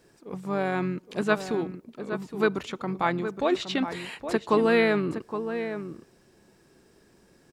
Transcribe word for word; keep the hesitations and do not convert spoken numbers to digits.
в, за всю, за всю виборчу кампанію в Польщі. Це коли... Це коли